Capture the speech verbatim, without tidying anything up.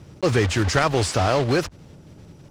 Elevate your travel style with